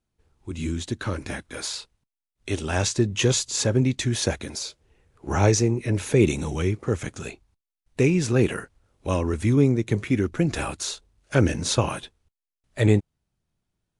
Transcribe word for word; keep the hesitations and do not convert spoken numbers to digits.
would use to contact us. It lasted just seventy-two seconds, rising and fading away perfectly. Days later, while reviewing the computer printouts, Amin saw it. And in